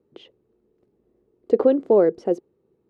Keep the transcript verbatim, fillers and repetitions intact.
To Quinn Forbes has